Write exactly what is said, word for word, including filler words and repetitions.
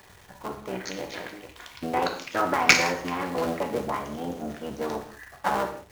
कुर्ते वेयर करिए। नेक्स्ट जो बैंगल्स हैं वो उनका डिजाइनिंग, उनकी जो